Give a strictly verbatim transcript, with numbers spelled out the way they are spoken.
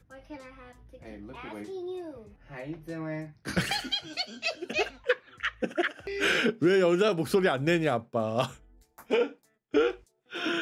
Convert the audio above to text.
Why can't I have to keep hey, look asking you? How you doing? 왜 여자 목소리 안 내냐, 아빠?